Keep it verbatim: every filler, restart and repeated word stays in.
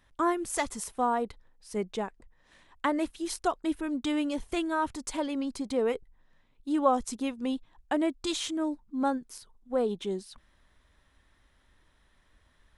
"I'm satisfied," said Jack, "and if you stop me from doing a thing after telling me to do it, you are to give me an additional month's wages."